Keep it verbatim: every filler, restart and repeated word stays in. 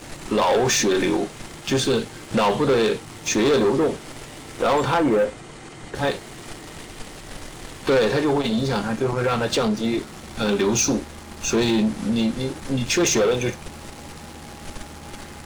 脑血流，就是脑部的血液流动，然后它也，它，对它就会影响它，就会让它降低呃流速，所以你你你缺血了就